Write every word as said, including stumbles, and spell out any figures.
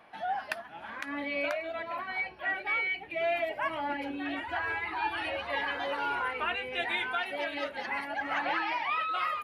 पानी